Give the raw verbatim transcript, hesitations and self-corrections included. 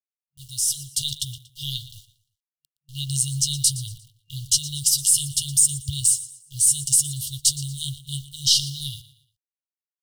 with a subtitled Hide. Ladies and gentlemen, until next week, same time, same place, asante sana for tuning in and Asian Live.